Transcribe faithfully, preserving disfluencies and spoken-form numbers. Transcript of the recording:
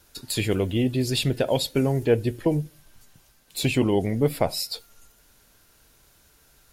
Psychologie, die sich mit der Ausbildung der Diplompsychologen befasst.